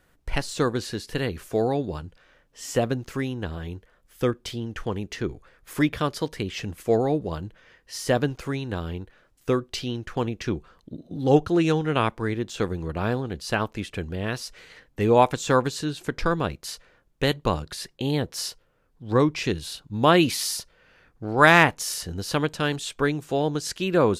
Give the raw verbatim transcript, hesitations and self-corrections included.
Pest services today, four oh one, seven three nine, one three two two. Free consultation, four oh one, seven three nine, one three two two. Locally owned and operated, serving Rhode Island and southeastern Mass. They offer services for termites, bed bugs, ants, roaches, mice, rats, in the summertime, spring, fall, mosquitoes.